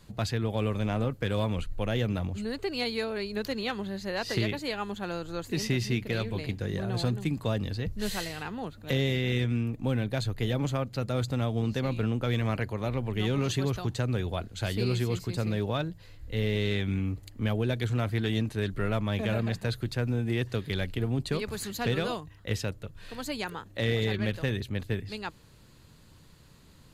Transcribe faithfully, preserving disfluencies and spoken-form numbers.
Pasé luego al ordenador, pero vamos, por ahí andamos. No tenía yo y no teníamos ese dato, sí. Ya casi llegamos a los doscientos. Sí, sí, increíble. Queda poquito ya, bueno, son bueno. cinco años, ¿eh? Nos alegramos, claro. Eh, bueno, el caso, que ya hemos tratado esto en algún tema, sí. Pero nunca viene mal recordarlo, porque no, yo por lo supuesto. sigo escuchando igual, o sea, sí, yo lo sigo sí, escuchando sí, sí. igual. Eh, mi abuela, que es una fiel oyente del programa y que ahora me está escuchando en directo, que la quiero mucho. Oye, pues un saludo. Pero, exacto. ¿Cómo se llama? Eh, Mercedes, Mercedes. Venga.